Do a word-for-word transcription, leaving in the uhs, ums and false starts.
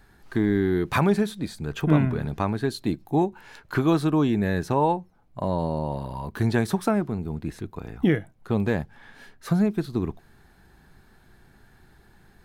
그 밤을 샐 수도 있습니다. 초반부에는 음. 밤을 샐 수도 있고 그것으로 인해서 어 굉장히 속상해 보이는 경우도 있을 거예요. 예. 그런데 선생님께서도 그렇고